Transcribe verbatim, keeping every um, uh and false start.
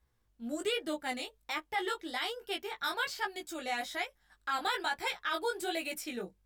মুদির দোকানে একটা লোক লাইন কেটে আমার সামনে চলে আসায় আমার মাথায় আগুন জ্বলে গেছিল।